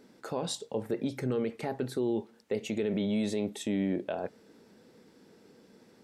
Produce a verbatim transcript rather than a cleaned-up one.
cost of the economic capital that you're going to be using to uh,